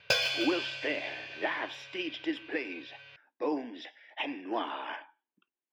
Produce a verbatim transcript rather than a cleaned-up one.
Whilst there, I have staged his plays, Bones and Noir.